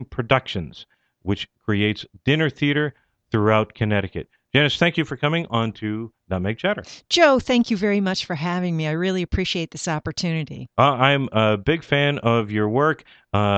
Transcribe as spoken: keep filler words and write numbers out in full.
Productions, which creates dinner theater throughout Connecticut. Janice, thank you for coming on to Nutmeg Chatter. Joe, thank you very much for having me. I really appreciate this opportunity. Uh, I'm a big fan of your work. Uh,